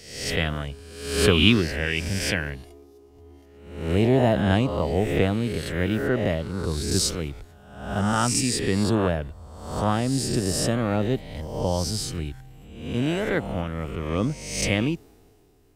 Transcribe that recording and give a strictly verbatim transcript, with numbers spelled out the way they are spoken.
family, so he was very concerned. Later that night, the whole family gets ready for bed and goes to sleep. Anansi spins a web, climbs to the center of it, and falls asleep. In the other corner of the room, Tammy